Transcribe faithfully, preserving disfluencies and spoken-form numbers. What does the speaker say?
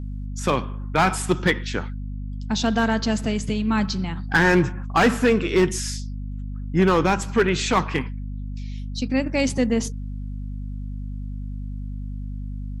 So that's the picture. Așadar, aceasta este imaginea. And I think it's, you know, that's pretty shocking. Și cred că este destul